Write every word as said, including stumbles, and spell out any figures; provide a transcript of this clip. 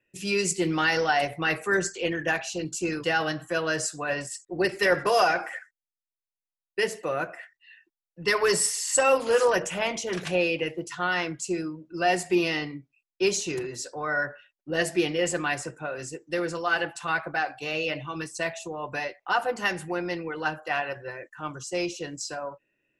Fused in my life. My first introduction to Del and Phyllis was with their book, this book. There was so little attention paid at the time to lesbian issues or lesbianism, I suppose. There was a lot of talk about gay and homosexual, but oftentimes women were left out of the conversation. So